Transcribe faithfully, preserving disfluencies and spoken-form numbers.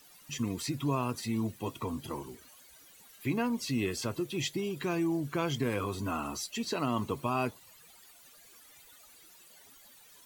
situáciu pod kontrolu. Financie sa totiž týkajú každého z nás, či sa nám to páči.